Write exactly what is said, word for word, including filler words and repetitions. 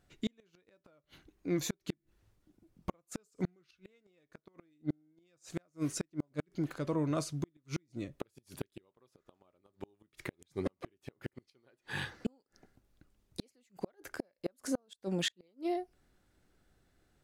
Или же это все-таки процесс мышления, который не связан с этими алгоритмами, которые у нас были в жизни? Простите, такие вопросы, Тамара. Надо было выпить, конечно, нам перед тем, как начинать. Ну, если очень коротко, я бы сказала, что мышление